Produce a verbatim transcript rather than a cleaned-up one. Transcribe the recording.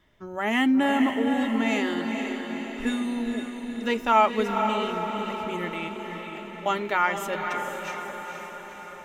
random old man who they thought was mean in the community. One guy said George.